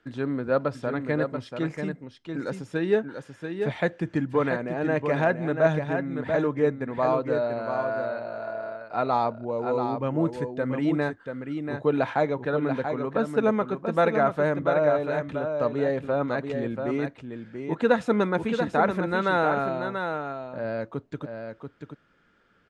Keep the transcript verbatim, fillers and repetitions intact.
الجيم ده، بس انا الجيم ده، كانت بس انا مشكلتي كانت مشكلتي الاساسيه الاساسيه في حته في البنى. يعني حته انا البنى. كهدم يعني انا كهدم بهدم حلو جدا، بهدم حلو وبقعد جدا، وبقعد آه، العب و- و- العب و- وبموت في و- وبموت في التمرينه التمرينه وكل حاجه وكلام وكل من ده حاجه كله. وكلام بس من ده لما كله. كنت بس برجع لما كنت فاهم برجع بقى فاهم الاكل بقى الطبيعي، الاكل فاهم اكل الطبيعي، فاهم البيت اكل البيت وكده احسن من ما فيش. وكده انت احسن عارف من ان ما فيش. انت عارف ان انا انا آه، كنت كنت آه، كنت كنت